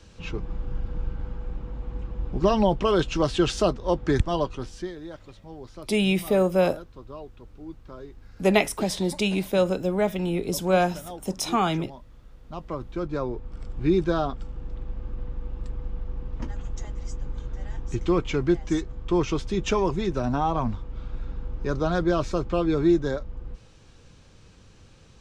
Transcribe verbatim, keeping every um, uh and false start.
Uglavnom, provest ću vas još sad opet malo kroz cijeli, iako smo ovo sad... Do you feel that... The next question is, do you feel that the revenue is worth the time? Napraviti odjavu videa. I to će biti to što se tiče ovog videa, naravno. Jer da ne bi ja sad pravio video